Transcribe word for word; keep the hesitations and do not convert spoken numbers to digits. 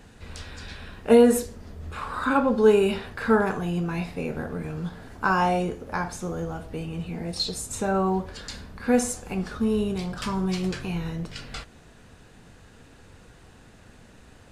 It is probably currently my favorite room. I absolutely love being in here. It's just so crisp and clean and calming, and